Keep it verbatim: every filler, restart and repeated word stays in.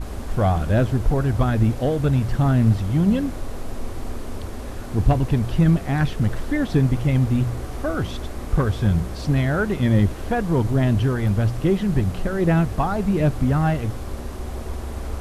fraud. As reported by the Albany Times-Union, Republican Kim Ash McPherson became the first person snared in a federal grand jury investigation being carried out by the F B I